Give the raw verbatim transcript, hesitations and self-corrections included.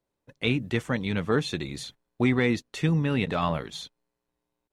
eight different universities. We raised two million dollars.